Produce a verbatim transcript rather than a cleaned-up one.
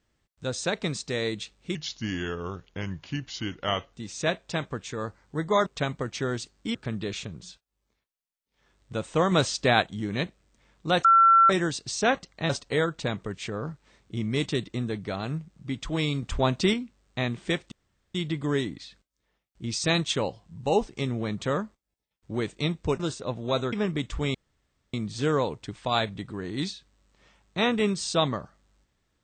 The second stage heats the air and keeps it at the set temperature regarding temperature's E conditions. The thermostat unit lets operators set and air temperature emitted in the gun between twenty and fifty degrees. Essential both in winter, with inputless of weather even between zero to five degrees, and in summer,